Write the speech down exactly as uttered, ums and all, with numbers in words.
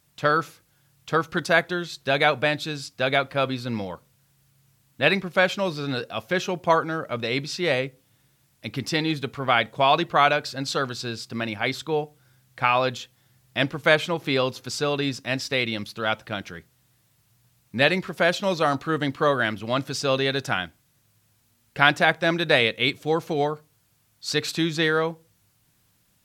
turf, turf protectors, dugout benches, dugout cubbies, and more. Netting Professionals is an official partner of the A B C A and continues to provide quality products and services to many high school, college, and professional fields, facilities, and stadiums throughout the country. Netting Professionals are improving programs one facility at a time. Contact them today at eight four four, six two zero,